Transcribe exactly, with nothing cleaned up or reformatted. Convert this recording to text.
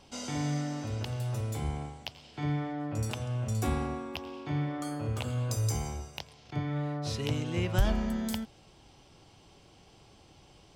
Se levanta